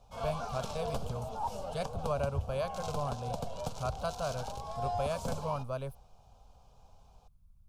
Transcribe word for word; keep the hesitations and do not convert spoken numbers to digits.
bank ਖਾਤੇ ਵਿੱਚੋਂ check ਦੁਆਰਾ ਰੁਪਇਆ ਕਢਵਾਉਣ ਲਈ ਖਾਤਾ ਧਾਰਕ ਰੁਪਇਆ ਕਢਵਾਉਣ ਵਾਲੇ